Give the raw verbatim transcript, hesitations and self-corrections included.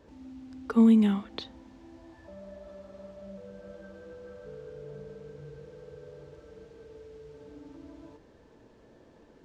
going out.